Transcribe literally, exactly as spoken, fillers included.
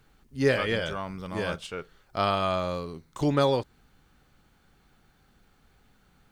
Yeah, yeah. Drums and all yeah. that shit. Uh, Cool Mellow.